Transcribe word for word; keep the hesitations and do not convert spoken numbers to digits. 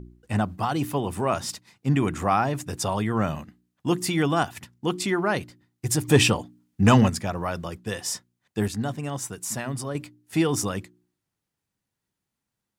and a body full of rust into a drive that's all your own. Look to your left. Look to your right. It's official. No one's got a ride like this. There's nothing else that sounds like, feels like,